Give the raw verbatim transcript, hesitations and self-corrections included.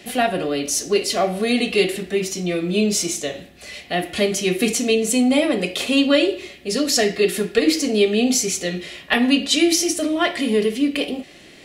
Flavonoids, which are really good for boosting your immune system. They have plenty of vitamins in there, and the kiwi is also good for boosting the immune system and reduces the likelihood of you getting